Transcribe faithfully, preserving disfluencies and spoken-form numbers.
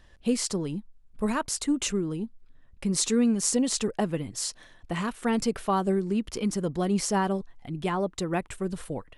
Hastily, perhaps too truly, construing the sinister evidence, the half-frantic father leaped into the bloody saddle and galloped direct for the fort.